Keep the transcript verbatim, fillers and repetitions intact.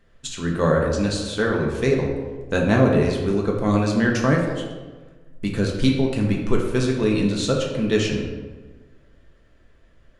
to regard as necessarily fatal that nowadays we look upon as mere trifles, because people can be put physically into such a condition